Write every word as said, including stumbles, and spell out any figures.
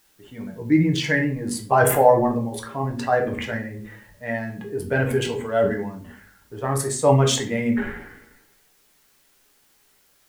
the human. Obedience training is by far one of the most common type of training and is beneficial for everyone. There's honestly so much to gain.